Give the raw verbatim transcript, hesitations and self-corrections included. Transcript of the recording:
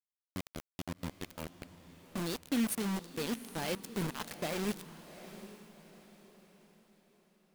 Medien sind weltweit benachteiligt.